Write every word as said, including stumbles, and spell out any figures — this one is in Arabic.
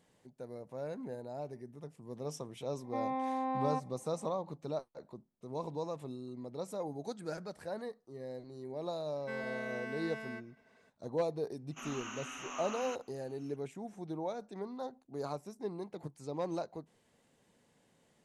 انت بقى فاهم يعني، عادي جدتك في المدرسه مش ازمه يعني. بس بس انا صراحه كنت، لا كنت واخد وضع في المدرسه، وما كنتش بحب اتخانق يعني، ولا ليا في الاجواء ده- دي كتير. بس انا يعني اللي بشوفه دلوقتي منك بيحسسني ان انت كنت زمان، لا كنت